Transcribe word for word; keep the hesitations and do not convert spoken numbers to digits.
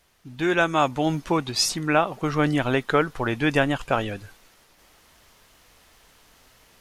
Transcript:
Deux lamas Bonpo de Simla rejoignirent l'école pour les deux dernières périodes.